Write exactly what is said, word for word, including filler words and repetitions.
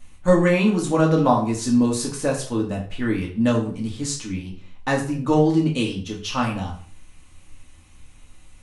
Her reign was one of the longest and most successful in that period, known in history as the Golden Age of China.